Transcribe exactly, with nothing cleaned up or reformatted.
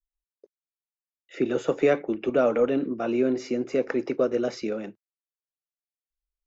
Filosofia kultura ororen balioen zientzia kritikoa dela zioen.